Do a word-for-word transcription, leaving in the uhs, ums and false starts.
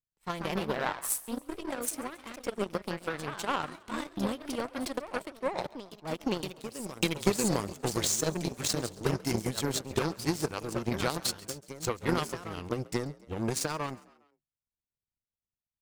find anywhere else, including those who aren't actively looking for a new job, but might be open to the perfect role, like me. In a given month, over seventy percent of LinkedIn users don't visit other leading job sites. So if you're not looking on LinkedIn, you'll miss out on